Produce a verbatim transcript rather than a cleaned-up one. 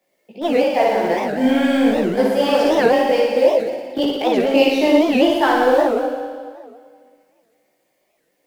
wait करना है ਅਸੀਂ ਇਹ ਗੱਲ ਦੇਖਦੇ ਕਿ ਐਜੂਕੇਸ਼ਨ ਹੀ ਸਾਨੂੰ